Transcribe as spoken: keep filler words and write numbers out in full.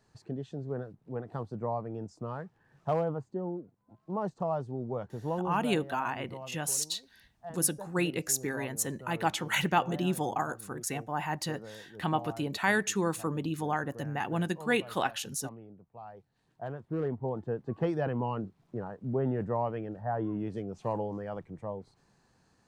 conditions when it when it comes to driving in snow. However, still, most tyres will work as long as the audio guide just was a great experience. And I got to write about medieval art, for example. I had to come up with the entire tour for medieval art at the Met, one of the great collections. Of- and it's really important to, to keep that in mind, you know, when you're driving and how you're using the throttle and the other controls.